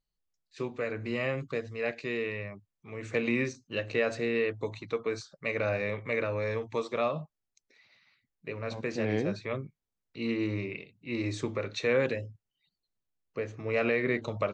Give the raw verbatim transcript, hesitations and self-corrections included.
Súper bien, pues mira que muy feliz, ya que hace poquito pues me gradué, me gradué de un posgrado, de una Ok, especialización y, y súper chévere, pues muy alegre compartir